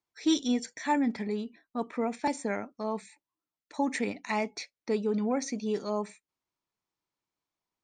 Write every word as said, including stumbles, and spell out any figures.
He is currently a professor of poetry at the University of